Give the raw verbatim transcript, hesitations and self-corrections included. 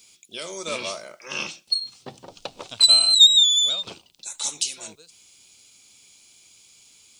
Jo, da war er. Well, da kommt jemand.